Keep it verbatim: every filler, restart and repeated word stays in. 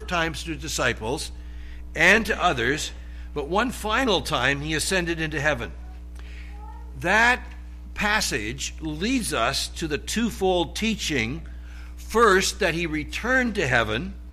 times to disciples and to others, but one final time he ascended into heaven. That passage leads us to the twofold teaching. First, that he returned to heaven,